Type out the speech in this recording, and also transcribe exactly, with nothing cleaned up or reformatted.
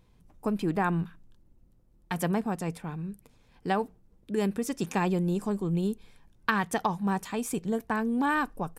คนผิวดำอาจจะไม่พอใจทรัมป์แล้วเดือนพฤศจิกายนนี้คนกลุ่มนี้อาจจะออกมาใช้สิทธิ์เลือกตั้งมากกว่า